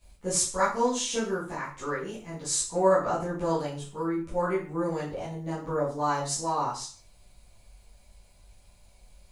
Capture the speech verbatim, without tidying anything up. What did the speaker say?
The Spreckels Sugar Factory and a score of other buildings were reported ruined and a number of lives lost.